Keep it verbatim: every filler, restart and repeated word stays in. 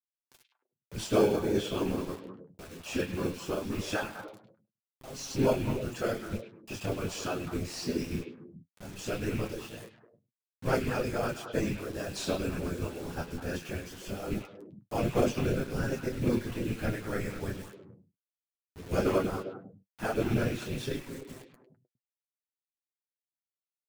The story is from a children slowly sat. A small mother determined just how much sun we see. On Sunday Mother's Day. Right now the odds favor that southern New England will have the best chance of sun. All across the mid-Atlantic, it will continue kind of gray and windy. Whether or not, have a nice and safe weekend.